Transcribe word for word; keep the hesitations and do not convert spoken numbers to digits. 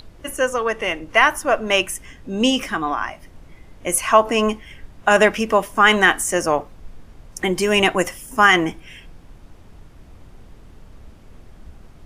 The sizzle within. That's what makes me come alive, is helping other people find that sizzle and doing it with fun